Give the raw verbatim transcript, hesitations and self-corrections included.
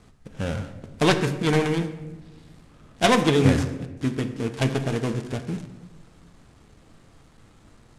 Uh, I like this, you know what I mean? I love giving my stupid like, hypothetical discussions.